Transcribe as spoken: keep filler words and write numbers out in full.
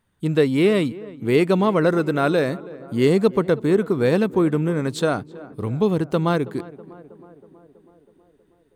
இந்த ஏஐ வேகமா வளர்றதுனால ஏகப்பட்ட பேருக்கு வேல போயிடும்னு நினைச்சா ரொம்ப வருத்தமா இருக்கு.